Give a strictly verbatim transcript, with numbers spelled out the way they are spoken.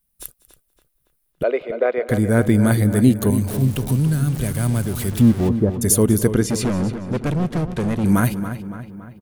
La legendaria calidad de imagen de Nikon, junto con una amplia gama de objetivos y accesorios de precisión, le permite obtener imagen